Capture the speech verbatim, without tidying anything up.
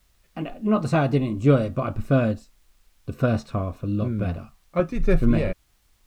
And not to say I didn't enjoy it, but I preferred the first half a lot mm. better. I did definitely, yeah.